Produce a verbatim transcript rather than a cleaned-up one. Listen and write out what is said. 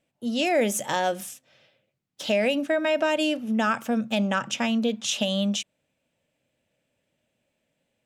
years of caring for my body, not from and not trying to change